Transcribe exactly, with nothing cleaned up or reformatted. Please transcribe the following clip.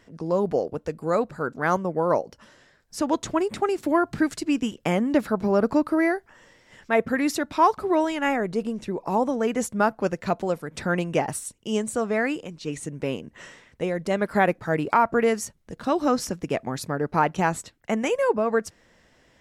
global with the Grope heard round the world. So will twenty twenty-four prove to be the end of her political career? My producer Paul Caroli and I are digging through all the latest muck with a couple of returning guests, Ian Silveri and Jason Bain. They are Democratic Party operatives, the co-hosts of the Get More Smarter podcast, and they know Boeberts.